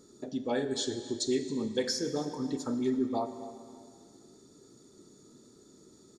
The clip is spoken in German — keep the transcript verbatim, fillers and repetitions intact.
Die Bayerische Hypotheken- und Wechselbank und die Familie Wagner.